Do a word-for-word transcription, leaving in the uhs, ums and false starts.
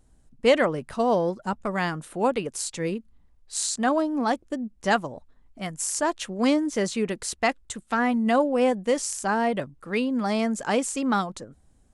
Bitterly cold up around fortieth Street, snowing like the devil, and such winds as you'd expect to find nowhere this side of Greenland's icy mountain.